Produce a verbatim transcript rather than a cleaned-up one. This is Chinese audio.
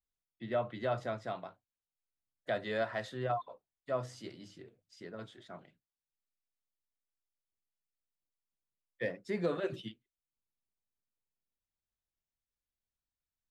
比较比较相像吧，感觉还是要要写一写，写到纸上面。对这个问题，